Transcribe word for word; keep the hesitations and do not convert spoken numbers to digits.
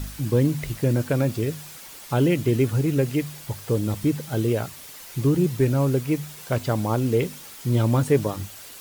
ᱵᱟᱹᱧ ᱴᱷᱤᱠᱟᱹᱱ ᱟᱠᱟᱱᱟ ᱡᱮ ᱟᱞᱮ ᱰᱮᱞᱤᱵᱷᱟᱨᱤ ᱞᱟᱹᱜᱤᱫ ᱚᱠᱛᱚ ᱱᱟᱹᱯᱤᱛ ᱟᱞᱮᱭᱟᱜ ᱫᱩᱨᱤᱵ ᱵᱮᱱᱟᱣ ᱞᱟᱹᱜᱤᱫ ᱠᱟᱸᱪᱟ ᱢᱟᱞ ᱞᱮ ᱧᱟᱢᱟ ᱥᱮ ᱵᱟᱝ ᱾